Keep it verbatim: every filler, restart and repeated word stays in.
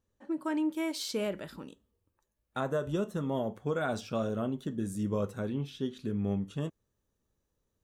میکنیم که شعر بخونیم. ادبیات ما پر از شاعرانی که به زیباترین شکل ممکن